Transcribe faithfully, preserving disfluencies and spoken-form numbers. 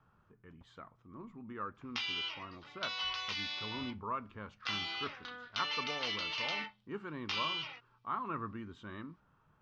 to Eddie South. And those will be our tunes for this final set of these Colony broadcast transcriptions. At the ball, that's all. If it ain't love, I'll never be the same.